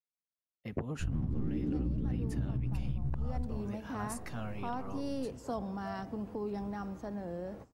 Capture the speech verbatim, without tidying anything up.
A portion of the railroad later became part of the Alaska Railroad ข้อที่ส่งมาคุณครูยังนำเสนอ